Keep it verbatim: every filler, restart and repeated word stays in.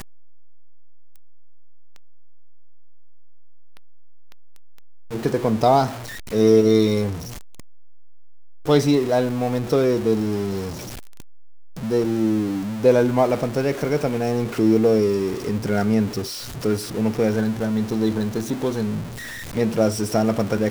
que te contaba, eh, pues sí, al momento de, del, del, de la, la pantalla de carga también han incluido lo de entrenamientos. Entonces uno puede hacer entrenamientos de diferentes tipos en, mientras está en la pantalla de